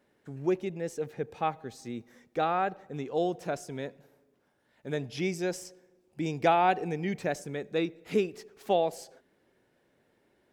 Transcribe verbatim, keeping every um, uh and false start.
the wickedness of hypocrisy. God in the Old Testament, and then Jesus being God in the New Testament, they hate false